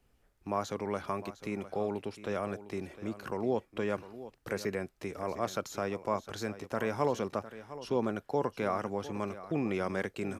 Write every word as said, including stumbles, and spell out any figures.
Maaseudulle hankittiin koulutusta ja annettiin mikroluottoja. Presidentti Al-Assad sai jopa presidentti Tarja Haloselta Suomen korkea-arvoisimman kunniamerkin